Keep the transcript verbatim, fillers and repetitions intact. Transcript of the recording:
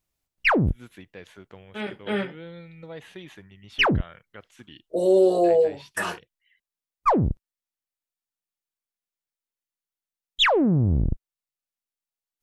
ずつ行ったりすると思うんですけど、うんうん、自分の場合スイスににしゅうかんがっつり滞在して、